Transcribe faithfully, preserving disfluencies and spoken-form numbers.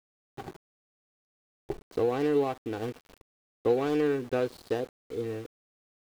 The liner lock nine. The liner does set in